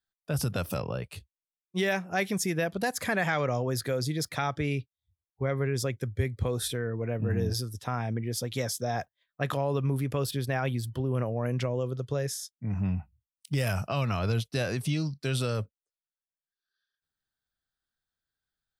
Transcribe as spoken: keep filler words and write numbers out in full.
That's what that felt like. Yeah, I can see that. But that's kind of how it always goes. You just copy whoever it is, like the big poster or whatever mm-hmm. it is of the time. And you're just like, yes, that. Like all the movie posters now use blue and orange all over the place. Mm-hmm. Yeah. Oh, no. There's if you there's a.